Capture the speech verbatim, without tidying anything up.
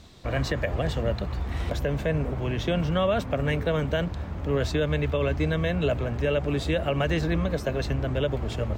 Elegància peu, eh, sobretot. Estem fent oposicions noves per anar incrementant progressivament i paulatinament la plantilla de la policia al mateix ritme que està creixent també la població.